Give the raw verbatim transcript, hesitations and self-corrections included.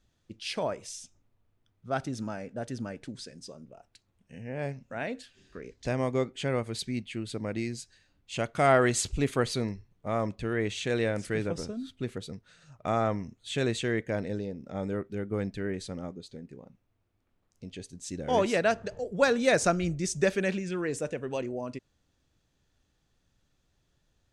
a choice. That is my that is my two cents on that. Yeah. Right? Great. Time I'll go shout out for speed through some of these. Shakari Splifferson, um, Teray, Shelley and Fraser. Splifferson. Um, Shelley, Sherika and Elaine. Um, they're they're going to race on August twenty-first. Interested to see that. Oh race. yeah, that well, yes. I mean, this definitely is a race that everybody wanted.